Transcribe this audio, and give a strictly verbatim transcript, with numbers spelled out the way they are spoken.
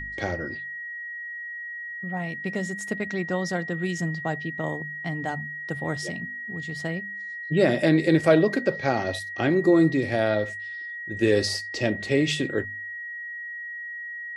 pattern. Right, because it's typically those are the reasons why people end up divorcing, yeah. Would you say? Yeah, and, and if I look at the past, I'm going to have this temptation or